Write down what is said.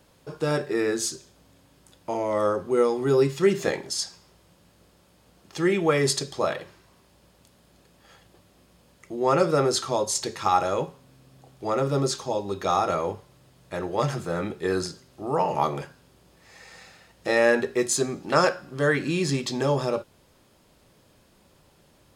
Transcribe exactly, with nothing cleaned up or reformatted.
What that is are, well, really three things. Three ways to play. One of them is called staccato, one of them is called legato, and one of them is wrong. And it's not very easy to know how to